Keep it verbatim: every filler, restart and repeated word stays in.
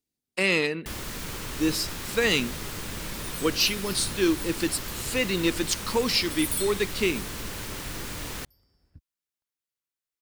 and this thing, what she wants to do, if it's fitting, if it's kosher before the king.